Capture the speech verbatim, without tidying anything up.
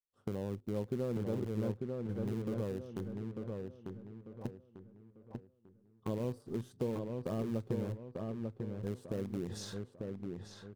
خلاص كده نتقابل كده نتقابل تلاتة وعشرين تلاتة وعشرين خلاص قشطة. تعال لك هنا تعال لك هنا قشطة الجيش قشطة الجيش.